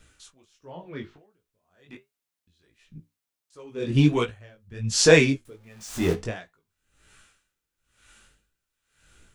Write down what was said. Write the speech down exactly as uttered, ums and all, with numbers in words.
was strongly fortified so that he would have been safe against the attack